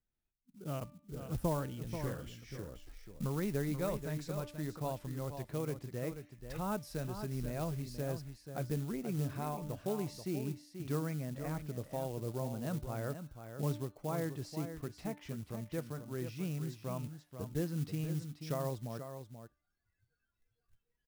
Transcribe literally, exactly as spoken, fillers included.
uh, authority in sure, the sure, sure. Marie, there you Marie, go. There Thanks you so go. much for your call from North Dakota, North Dakota today. today. Todd sent Todd us an email. He says, I've been reading how the Holy See, during and after the fall of the Roman Empire, was required to seek protection from different regimes, from the Byzantines, Charles Martel.